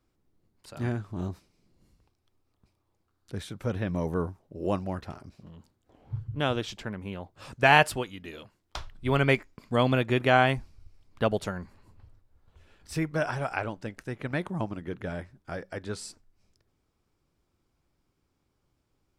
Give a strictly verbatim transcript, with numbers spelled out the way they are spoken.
So yeah, well, they should put him over one more time. Mm. No, they should turn him heel. That's what you do. You want to make Roman a good guy? Double turn. See, but I don't, I don't think they can make Roman a good guy. I, I just...